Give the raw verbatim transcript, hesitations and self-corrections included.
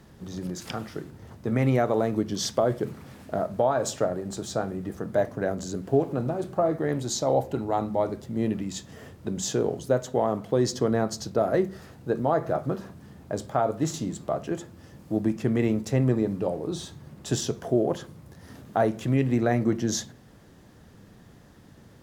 in this country. The many other languages spoken uh, by Australians of so many different backgrounds is important, and those programs are so often run by the communities themselves. That's why I'm pleased to announce today that my government, as part of this year's budget, will be committing ten million dollars to support a community languages